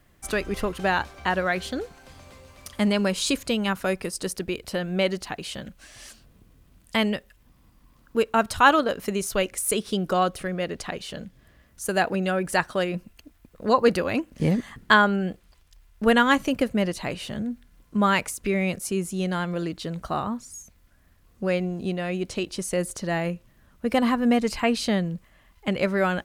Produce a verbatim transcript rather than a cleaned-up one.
Last week we talked about adoration, and then we're shifting our focus just a bit to meditation. And we, I've titled it for this week, Seeking God Through Meditation, so that we know exactly what we're doing. Yeah. Um, when I think of meditation, my experience is year nine religion class, when, you know, your teacher says today, we're going to have a meditation, and everyone